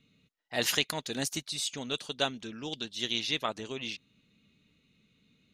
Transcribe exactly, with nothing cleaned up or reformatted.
Elle fréquente l'institution Notre-Dame de Lourdes dirigée par des religieuses.